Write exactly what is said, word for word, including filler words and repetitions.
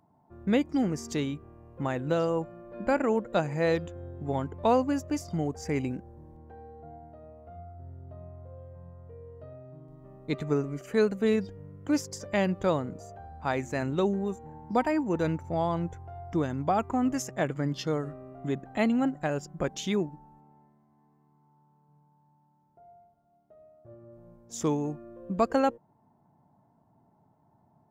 Make no mistake, my love, the road ahead won't always be smooth sailing. It will be filled with twists and turns, highs and lows, but I wouldn't want to embark on this adventure with anyone else but you. So, buckle up.